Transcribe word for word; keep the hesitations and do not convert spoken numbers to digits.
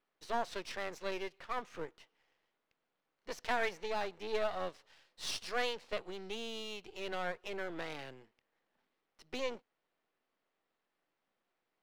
is also translated comfort. This carries the idea of strength that we need in our inner man. To be in